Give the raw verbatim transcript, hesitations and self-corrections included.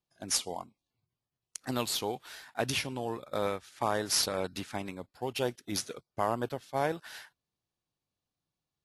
and so on. And also, additional uh, files uh, defining a project is the parameter file.